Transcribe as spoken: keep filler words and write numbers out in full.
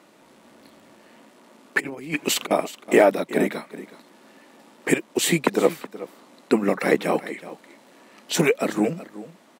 फिर वही उसका इरादा करेगा, फिर उसी की तरफ तुम लौटाए जाओगे। सूरह अर-रूम